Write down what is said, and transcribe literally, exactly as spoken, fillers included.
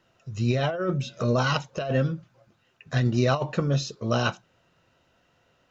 The Arabs laughed at him, and the alchemists laughed.